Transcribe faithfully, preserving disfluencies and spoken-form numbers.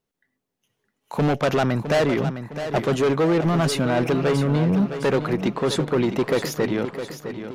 Como parlamentario, apoyó el gobierno nacional del Reino Unido, pero criticó su política exterior.